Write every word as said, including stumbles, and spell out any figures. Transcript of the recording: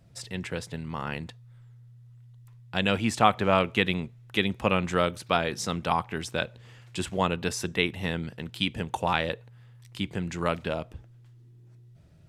interest in mind. I know he's talked about getting getting put on drugs by some doctors that just wanted to sedate him and keep him quiet, keep him drugged up.